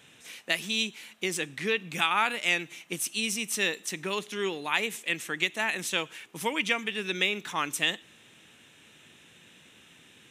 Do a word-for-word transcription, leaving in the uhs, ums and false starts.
that he is a good God, and it's easy to, to go through life and forget that. And so before we jump into the main content,